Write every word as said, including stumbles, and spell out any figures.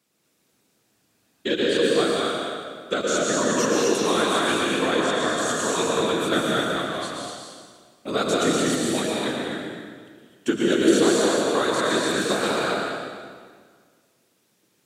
It is a fact that spiritual life and Christ are stronger than sacrifice. And that's Jesus' point here. To be a disciple of Christ is desire.